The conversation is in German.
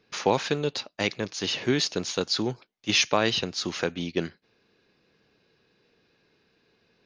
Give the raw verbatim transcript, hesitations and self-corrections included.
Vorfindet eignet sich höchstens dazu, die Speichen zu verbiegen.